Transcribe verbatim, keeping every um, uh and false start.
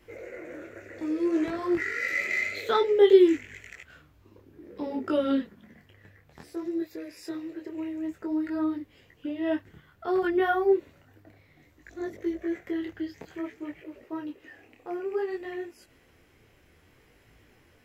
Oh no. Somebody. Oh god. Somebody, somebody, what is going on here? Oh no. Let's be, this gotta be so, so, so funny. I wanna dance.